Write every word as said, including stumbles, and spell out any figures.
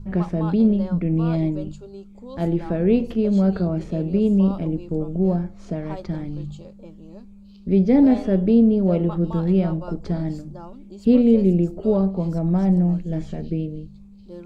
miaka sabini duniani. Alifariki mwaka wa sabini alipougua saratani. Vijana sabini walihudhuria mkutano. Hili lilikuwa kongamano la sabini.